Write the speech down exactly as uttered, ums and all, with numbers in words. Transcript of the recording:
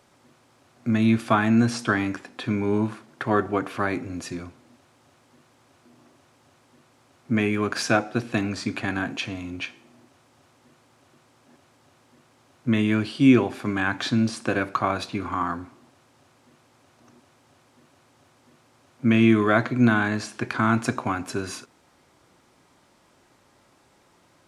May you find the strength to move toward what frightens you. May you accept the things you cannot change. May you heal from actions that have caused you harm. May you recognize the consequences